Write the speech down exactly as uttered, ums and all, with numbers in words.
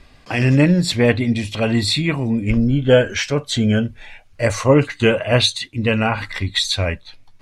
Eine nennenswerte Industrialisierung in Niederstotzingen erfolgte erst in der Nachkriegszeit.